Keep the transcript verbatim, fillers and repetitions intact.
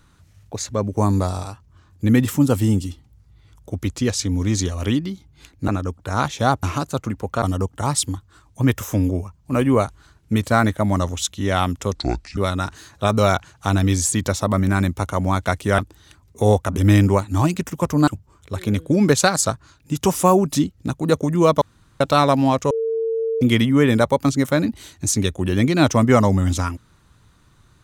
kwa sababu kwamba nimejifunza vingi kupitia simulizi ya Waridi na na Dokta Asha hapa. Hata tulipokaa na Dokta Asma wametufungua. Unajua mitaani kama unavyosikia mtoto akiwa na labda ana miezi sita, saba, minane mpaka mwaka akiwa oh kabemendwa na wengi tulikuwa tuna, lakini kumbe sasa ni tofauti. Na kuja kujua hapa wataalamu wa watoto ingelijua ile ndipo hapa nisingefanya nini, nisingekuja. Jengine anatuambia wanaume wenzangu